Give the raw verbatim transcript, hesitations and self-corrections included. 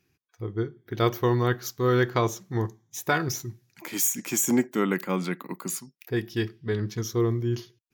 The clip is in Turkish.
Tabii. Platformlar kısmı öyle kalsın mı? İster misin? Kes, kesinlikle öyle kalacak o kısım. Peki. Benim için sorun değil.